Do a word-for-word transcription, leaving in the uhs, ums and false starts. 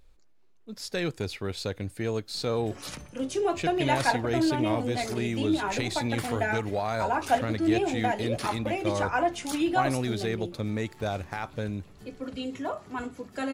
Let's stay with this for a second, Felix. So, Chip Ganassi Racing obviously was chasing you for a good while, trying to get you into IndyCar. Finally was able to make that happen.